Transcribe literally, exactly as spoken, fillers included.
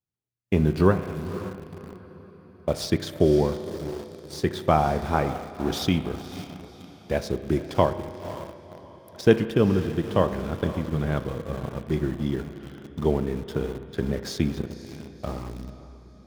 In the draft, a six four, six five height receiver. That's a big target. Cedric Tillman is a big target, and I think he's going to have a, a, a bigger year going into to next season. Um,